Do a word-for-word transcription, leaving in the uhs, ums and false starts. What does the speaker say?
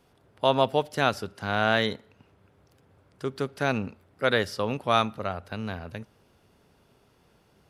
พอมาพบชาติสุดท้ายทุกๆ ท่านก็ได้สมความปรารถนาทั้ง